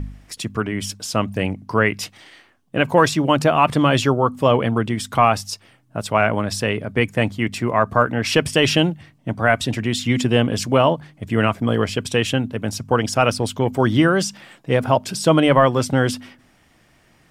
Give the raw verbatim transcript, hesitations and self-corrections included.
to produce something great. And of course, you want to optimize your workflow and reduce costs. That's why I want to say a big thank you to our partner, ShipStation, and perhaps introduce you to them as well. If you're not familiar with ShipStation, they've been supporting Side Hustle School for years. They have helped so many of our listeners.